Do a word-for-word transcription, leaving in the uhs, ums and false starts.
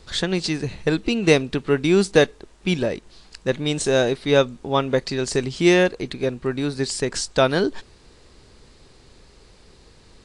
action which is helping them to produce that pili. That means uh, if you have one bacterial cell here, it can produce this sex tunnel.